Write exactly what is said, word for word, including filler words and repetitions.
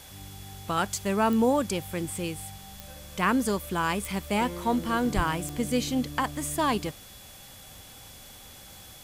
But there are more differences. Damselflies have their compound eyes positioned at the side of